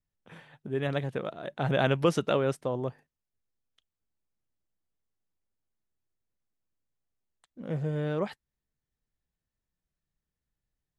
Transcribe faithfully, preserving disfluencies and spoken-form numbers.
الدنيا هناك هتبقى هن- هنتبسط قوي يا اسطى والله. أه، رحت.